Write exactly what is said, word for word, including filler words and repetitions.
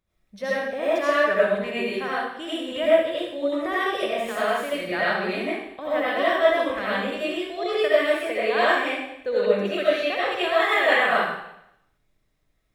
जब एचआर प्रमुख ने देखा कि लीडर एक पूर्णता के एहसास से मिला हुए हैं और अगला कदम उठाने के लिए पूरी तरह से तैयार हैं, तो उनकी खुशी का ठिकाना न रहा।